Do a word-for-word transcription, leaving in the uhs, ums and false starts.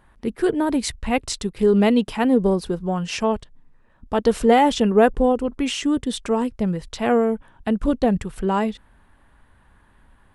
They could not expect to kill many cannibals with one shot, but the flash and report would be sure to strike them with terror and put them to flight.